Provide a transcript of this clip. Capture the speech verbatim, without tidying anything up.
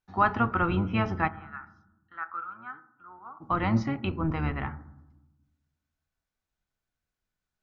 Cuatro provincias gallegas: La Coruña, Lugo, Ourense y Pontevedra.